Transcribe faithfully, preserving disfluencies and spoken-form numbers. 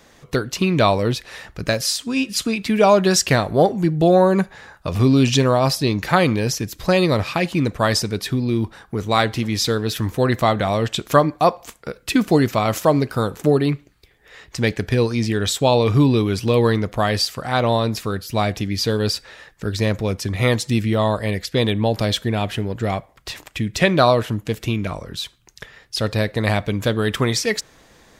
thirteen dollars, but that sweet, sweet two dollars discount won't be born of Hulu's generosity and kindness. It's planning on hiking the price of its Hulu with live T V service from forty-five dollars to, from up to forty-five dollars from the current forty dollars. To make the pill easier to swallow, Hulu is lowering the price for add-ons for its live T V service. For example, its enhanced D V R and expanded multi-screen option will drop t- to ten dollars from fifteen dollars. Start to going to happen February twenty-sixth.